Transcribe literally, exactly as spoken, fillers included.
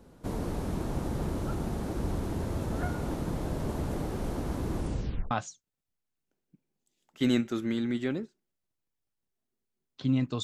Más. ¿quinientos mil millones? quinientos